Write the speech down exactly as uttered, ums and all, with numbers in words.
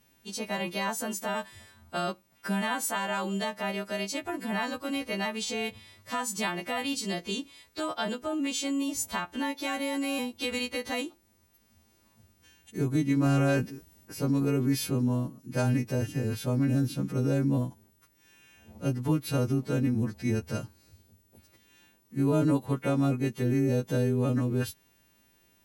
કરે કે આ સંસ્થા ઘણા સારા ઉમદા કાર્યો કરે છે, પણ ઘણા લોકોને તેના વિશે ખાસ જાણકારી જ નથી. તો અનુપમ મિશનની સ્થાપના ક્યારે અને કેવી રીતે થઈ? યોગીજી મહારાજ સમગ્ર વિશ્વમાં જાણીતા છે. સ્વામિનારાયણ સંપ્રદાયમાં અદ્ભુત સાધુતાની મૂર્તિ હતા. યુવાનો ખોટા માર્ગે ચડી રહ્યા હતા, યુવાનો વ્યસ્ત